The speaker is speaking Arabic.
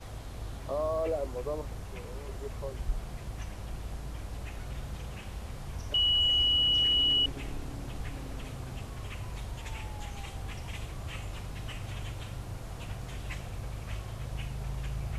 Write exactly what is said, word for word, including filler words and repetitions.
اه لا الموضوع ما كانش كبير خالص.